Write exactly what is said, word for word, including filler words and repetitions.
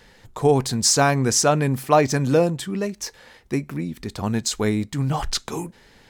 Caught and sang the sun in flight, and learned too late. They grieved it on its way. Do not go.